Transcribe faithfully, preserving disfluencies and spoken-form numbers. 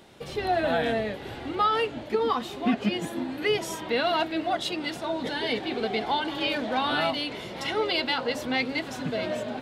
My gosh, what is this, Bill? I've been watching this all day. People have been on here riding. Tell me about this magnificent beast.